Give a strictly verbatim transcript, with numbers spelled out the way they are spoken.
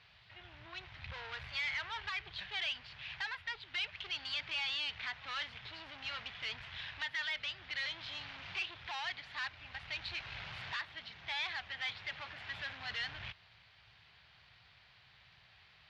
Muito boa, assim, é uma vibe diferente. É uma cidade bem pequenininha, tem aí quatorze, quinze mil habitantes, mas ela é bem grande em território, sabe? Tem bastante espaço de terra, apesar de ter poucas pessoas morando.